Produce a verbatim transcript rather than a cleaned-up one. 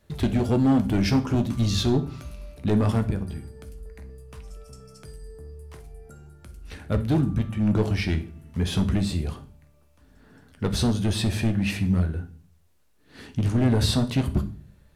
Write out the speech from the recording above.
Du roman de Jean-Claude Izzo, Les Marins perdus. Abdoul but une gorgée, mais sans plaisir. L'absence de ses fées lui fit mal. Il voulait la sentir